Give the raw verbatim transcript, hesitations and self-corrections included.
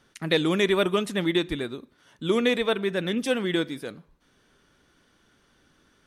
అంటే Looney river గురించి నేను వీడియో తీయలేదు, లూనీ రివర్ మీద నించొని వీడియో తీశాను.